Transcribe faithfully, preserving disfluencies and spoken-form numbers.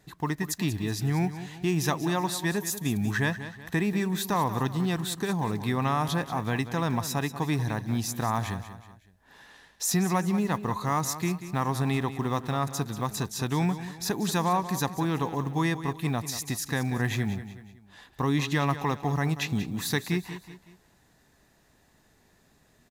politických vězňů jej zaujalo svědectví muže, který vyrůstal v rodině ruského legionáře a velitele Masarykovy hradní stráže. Syn Vladimíra Procházky, narozený roku devatenáct set dvacet sedm, se už za války zapojil do odboje proti nacistickému režimu. Projížděl na kole pohraniční úseky